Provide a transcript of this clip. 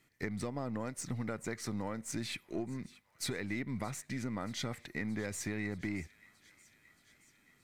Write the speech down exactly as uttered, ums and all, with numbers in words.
im Sommer neunzehnhundertsechsundneunzig, um zu erleben, was diese Mannschaft in der Serie B